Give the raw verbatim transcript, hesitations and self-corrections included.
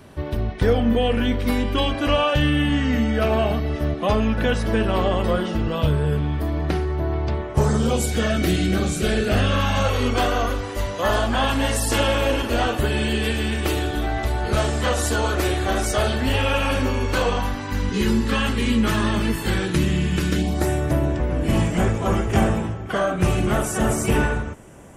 Que un borriquito traía al que esperaba Israel. Por los caminos del alba, amanecer de abril, blancas orejas al viento y un caminar feliz. Dime por qué caminas así.